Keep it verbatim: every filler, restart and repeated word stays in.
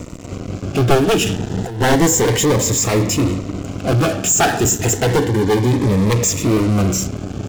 To engage a wider section of society, a website is expected to be ready in the next few months.